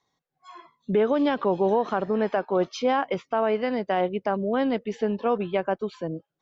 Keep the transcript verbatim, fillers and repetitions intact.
Begoñako gogo-jardunetako etxea eztabaiden eta egitamuen epizentro bilakatu zen.